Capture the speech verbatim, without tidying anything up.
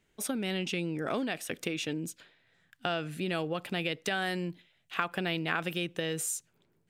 Also managing your own expectations of, you know, what can I get done? How can I navigate this?